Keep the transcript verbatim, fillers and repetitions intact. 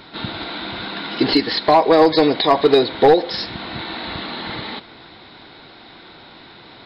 You can see the spot welds on the top of those bolts.